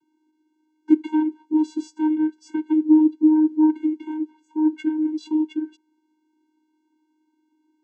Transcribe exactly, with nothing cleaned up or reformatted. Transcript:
The tank was the standard Second World War working tank for German soldiers.